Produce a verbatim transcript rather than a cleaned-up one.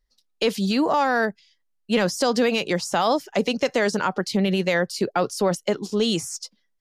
if you are, you know, still doing it yourself, I think that there's an opportunity there to outsource at least